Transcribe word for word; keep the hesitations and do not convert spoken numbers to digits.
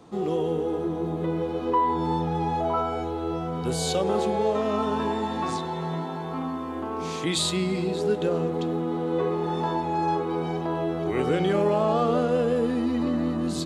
The summer's wise, she sees the doubt within your eyes.